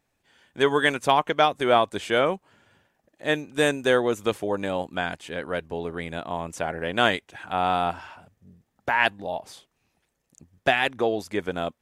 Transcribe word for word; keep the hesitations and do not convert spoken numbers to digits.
that we're going to talk about throughout the show. And then there was the four nil match at Red Bull Arena on Saturday night. Uh, bad loss. Bad goals given up